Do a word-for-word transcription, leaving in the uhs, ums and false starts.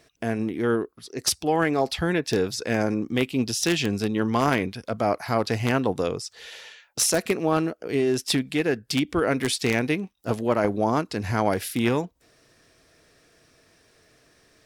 and you're exploring alternatives and making decisions in your mind about how to handle those. The second one is to get a deeper understanding of what I want and how I feel.